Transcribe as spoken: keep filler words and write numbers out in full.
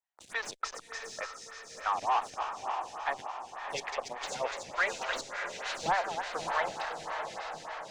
physically, not off, and take someone else's brain, that for granted.